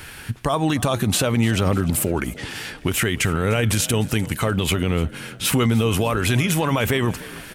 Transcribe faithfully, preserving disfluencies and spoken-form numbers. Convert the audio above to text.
Probably talking seven years, one hundred forty with Trey Turner. And I just don't think the Cardinals are going to swim in those waters. And he's one of my favorite